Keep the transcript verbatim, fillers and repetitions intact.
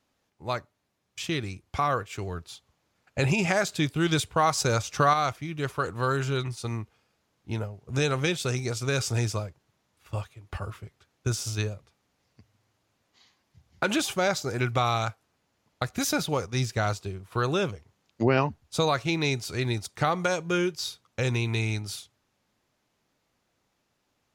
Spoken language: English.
like shitty pirate shorts. And he has to, through this process, try a few different versions. And, you know, then eventually he gets to this and he's like, fucking perfect. This is it. I'm just fascinated by, like, this is what these guys do for a living. Well, so like he needs, he needs combat boots and he needs